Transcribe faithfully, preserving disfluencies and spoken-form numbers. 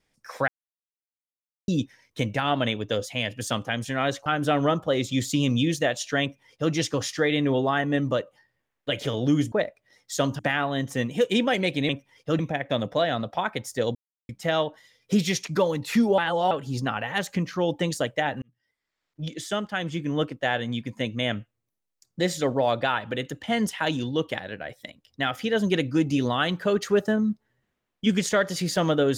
crap. He can dominate with those hands, but sometimes you're not as times on run plays. You see him use that strength. He'll just go straight into a lineman, but like he'll lose quick. Some balance, and he'll, he might make an impact. He'll impact on the play, on the pocket still. You tell he's just going too all out. He's not as controlled, things like that. And you, sometimes you can look at that and you can think, man, this is a raw guy, but it depends how you look at it, I think. Now, if he doesn't get a good D-line coach with him, you could start to see some of those